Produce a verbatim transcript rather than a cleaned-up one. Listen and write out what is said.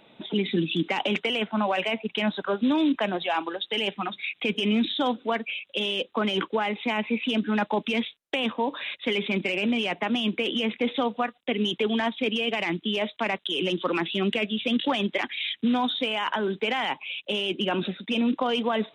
se le solicita el teléfono. Valga decir que nosotros nunca nos llevamos los teléfonos, se tiene un software eh, con el cual se hace siempre una copia espejo, se les entrega inmediatamente y este software permite una serie de garantías para que la información que allí se encuentra no sea adulterada. Eh, digamos, eso tiene un código alfanumérico